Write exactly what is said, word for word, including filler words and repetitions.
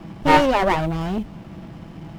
พี่อย่าไหวไหม